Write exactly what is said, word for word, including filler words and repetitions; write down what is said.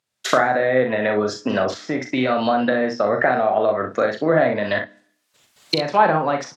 Friday, and then it was, you know, sixty on Monday. So we're kind of all over the place. But we're hanging in there. Yeah, that's why I don't like